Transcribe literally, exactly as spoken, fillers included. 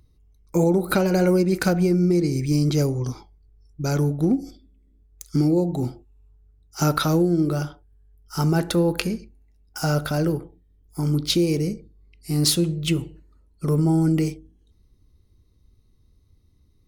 Olukalala lw'ebika by'emmere eby'enjawulo: balugu, muwogo, akawunga, amatooke, akalo, omuceere, ensujju, lumonde.